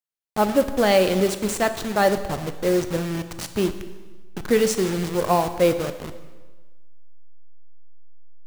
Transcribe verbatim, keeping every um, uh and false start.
Of the play and its reception by the public there is no need to speak. The criticisms were all favorable.